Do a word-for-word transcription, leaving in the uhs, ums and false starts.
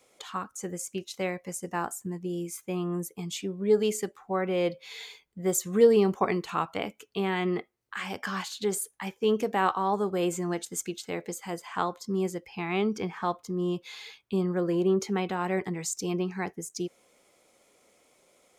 talked to the speech therapist about some of these things, and she really supported this really important topic. And I, gosh, just, I think about all the ways in which the speech therapist has helped me as a parent and helped me in relating to my daughter and understanding her at this deep